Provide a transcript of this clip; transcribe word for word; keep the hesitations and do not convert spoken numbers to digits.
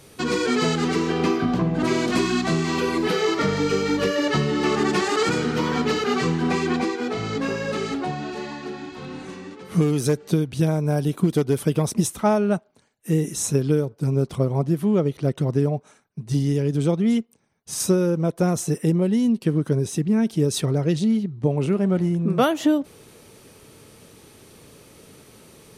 Vous êtes bien à l'écoute de Fréquence Mistral et c'est l'heure de notre rendez-vous avec l'accordéon d'hier et d'aujourd'hui. Ce matin, c'est Emmeline, que vous connaissez bien, qui est sur la régie. Bonjour Emmeline. Bonjour.